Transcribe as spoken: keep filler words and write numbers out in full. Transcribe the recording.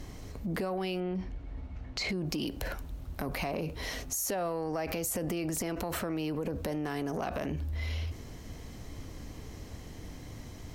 going too deep. Okay, so like I said, the example for me would have been nine eleven.